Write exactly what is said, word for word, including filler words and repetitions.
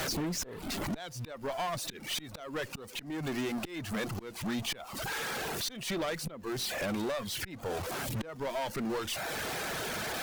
Research. That's Deborah Austin. She's Director of Community Engagement with Reach Up. Since she likes numbers and loves people, Deborah often works